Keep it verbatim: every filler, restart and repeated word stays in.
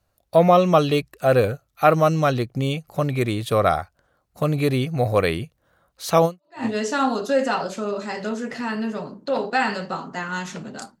अमाल माल्लिक आरो अरमान माल्लिकनि खनगिरि जरा खनगिरि महरै साउन्ड 感觉像我最早的时候还都是看那种豆瓣的榜单啊什么的